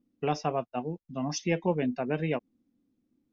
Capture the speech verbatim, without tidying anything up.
plaza bat dago Donostiako Bentaberri auzoan.